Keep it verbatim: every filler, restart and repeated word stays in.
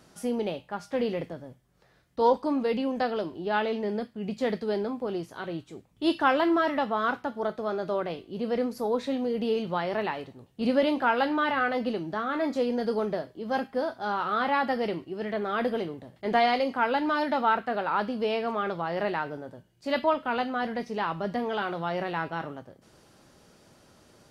അസീമിനെ കസ്റ്റഡിയിലെടുത്തത്. തോക്കും വെടിയുണ്ടകളും ഇയാളിൽ നിന്ന് പിടിച്ചെടുത്തുവെന്നും പോലീസ് അറിയിച്ചു. ഈ കള്ളന്മാരുടെ വാർത്ത പുറത്തു വന്നതോടെ ഇരുവരും സോഷ്യൽ മീഡിയയിൽ വൈറലായിരുന്നു. ഇരുവരും കള്ളന്മാരാണെങ്കിലും ദാനം ചെയ്യുന്നത് കൊണ്ട് ഇവർക്ക് ആരാധകരും ഇവരുടെ നാടുകളിലുണ്ട്. എന്തായാലും കള്ളന്മാരുടെ വാർത്തകൾ അതിവേഗമാണ് വൈറലാകുന്നത്. ചിലപ്പോൾ കള്ളന്മാരുടെ ചില അബദ്ധങ്ങളാണ് വൈറലാകാറുള്ളത്.